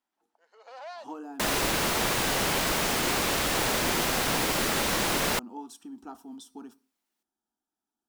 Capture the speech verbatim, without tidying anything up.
Holland. On all streaming platforms, Spotify.